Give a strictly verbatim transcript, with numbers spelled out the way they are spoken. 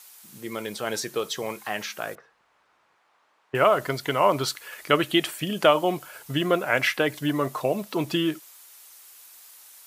wie man in so eine Situation einsteigt. Ja, ganz genau. Und das, glaube ich, geht viel darum, wie man einsteigt, wie man kommt. Und die